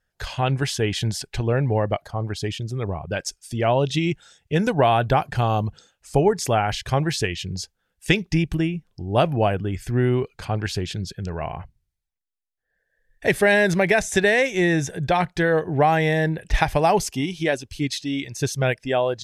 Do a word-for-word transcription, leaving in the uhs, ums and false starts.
conversations to learn more about Conversations in the Raw. That's theologyintheraw.com forward slash conversations. Think deeply, love widely through Conversations in the Raw. Hey friends, my guest today is Doctor Ryan Tafilowski. He has a P H D in systematic theology